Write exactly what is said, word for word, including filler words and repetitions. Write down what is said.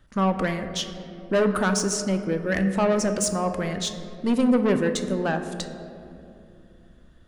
Small branch. Road crosses Snake River and follows up a small branch, leaving the river to the left.